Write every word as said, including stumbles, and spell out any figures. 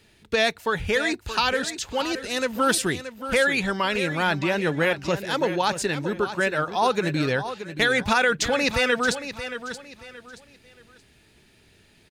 Back for Harry back for Potter's Harry twentieth Potter's anniversary. anniversary. Harry, Hermione, Harry, and Ron, Hermione, Daniel Radcliffe, Daniel Emma Radcliffe, Watson, and Rupert Grint are all going to be there. Harry Potter twentieth anniversary.